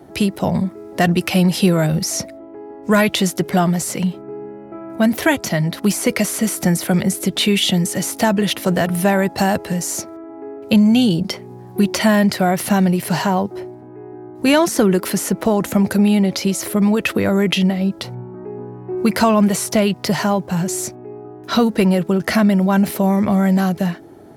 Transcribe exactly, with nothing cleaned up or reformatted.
people then became heroes. Righteous diplomacy. When threatened, we seek assistance from institutions established for that very purpose. In need, we turn to our family for help. We also look for support from communities from which we originate. We call on the state to help us, hoping it will come in one form or another.